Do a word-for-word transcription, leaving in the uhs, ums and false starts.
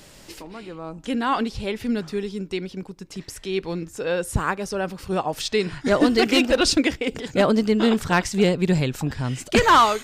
Sommergewand. Genau, und ich helfe ihm natürlich, indem ich ihm gute Tipps gebe und äh, sage, er soll einfach früher aufstehen. Ja, und dann kriegt er das schon geregelt. Ja, und indem du ihn fragst, wie, wie du helfen kannst. Genau,